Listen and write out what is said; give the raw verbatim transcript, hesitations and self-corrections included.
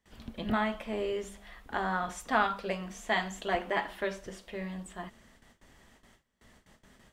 In my case, uh, startling sense like that first experience. I